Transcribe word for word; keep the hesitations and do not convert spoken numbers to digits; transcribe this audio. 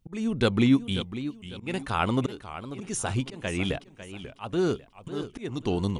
W W E ഇങ്ങനെ കാണുന്നത് കാണുന്നത് എനിക്ക് സഹിക്കാൻ കഴിയില്ല. അത് നിർത്തി എന്ന് തോന്നുന്നു.